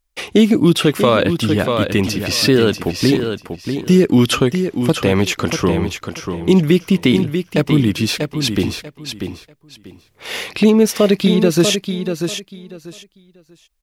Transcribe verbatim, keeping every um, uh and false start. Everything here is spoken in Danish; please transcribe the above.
Ikke udtryk for, at de har identificeret et problem. Det er udtryk for damage control. En vigtig del af politisk spin. Klimaets strategi, das ist